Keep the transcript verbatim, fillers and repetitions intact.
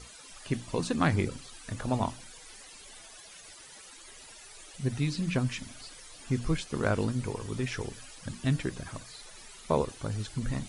Keep close at my heels and come along." With these injunctions, he pushed the rattling door with his shoulder and entered the house, followed by his companion.